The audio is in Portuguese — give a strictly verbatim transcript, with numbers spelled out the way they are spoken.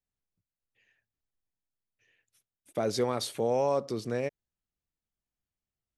Fazer umas fotos, né?